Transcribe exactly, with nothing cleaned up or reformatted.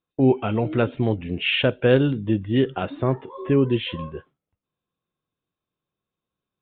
au à l'emplacement d'une chapelle dédiée à sainte Théodechilde.